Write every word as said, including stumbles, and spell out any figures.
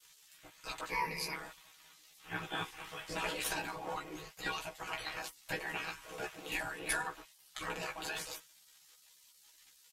opportunities are, you know, definitely. So you said, oh, when you deal with a project, it's figuring out that you're, you're part of the acquisition.